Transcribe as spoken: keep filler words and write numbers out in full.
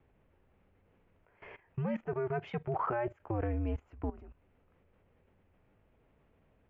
Мы с тобой вообще бухать скоро вместе будем.